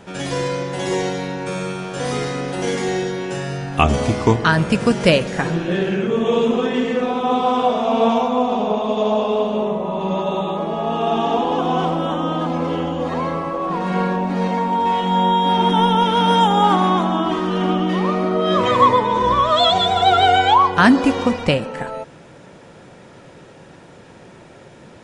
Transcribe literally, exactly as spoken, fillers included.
Antico. Anticoteca. Anticoteca.